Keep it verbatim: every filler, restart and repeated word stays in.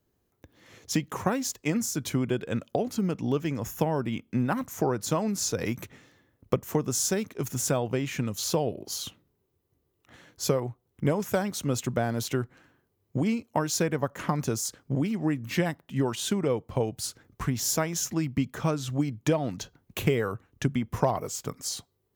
See, Christ instituted an ultimate living authority not for its own sake, but for the sake of the salvation of souls. So, no thanks, Mister Bannister. We are Sedevacantists. We reject your pseudo-popes precisely because we don't care to be Protestants.